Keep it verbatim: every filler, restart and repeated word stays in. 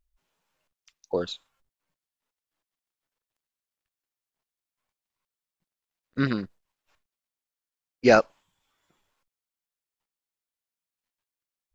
Of course. Hmm. Yep.